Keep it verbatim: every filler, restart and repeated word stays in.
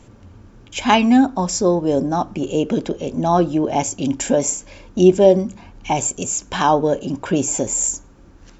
China also will not be able to ignore U S interests even as its power increases